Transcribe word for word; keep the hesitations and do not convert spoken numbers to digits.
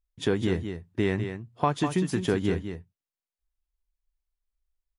者也，莲，花之君子者也。